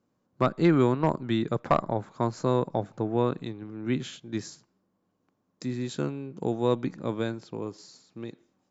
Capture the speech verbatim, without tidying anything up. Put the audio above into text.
but it will not be a part of Council of the World in which this decision over big events was made